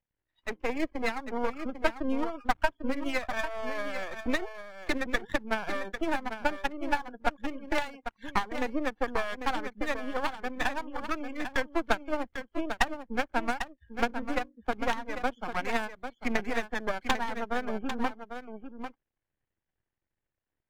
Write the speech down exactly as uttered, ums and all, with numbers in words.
الكيس اللي عنده خمسطاش مليون نقص مني ثمن كلمة الخدمة فيها نقدر خليني نعمل التقديم بتاعي على مدينة القلعة الكبيرة اللي هي واحدة من أهم مدن مدينة الفوطة فيها ثلاثين ألف نسمة مدنية اقتصادية عالية برشا معناها في مدينة القلعة نظرا لوجود المرض